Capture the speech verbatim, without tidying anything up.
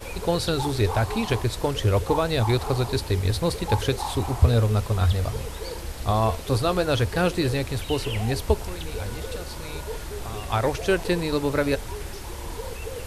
Konsenzus je taký, že keď skončí rokovanie a vy odchádzate z tej miestnosti, tak všetci sú úplne rovnako nahnevaní. A to znamená, že každý je nejakým spôsobom nespokojný a nešťastný a, a rozčertený, lebo vravia,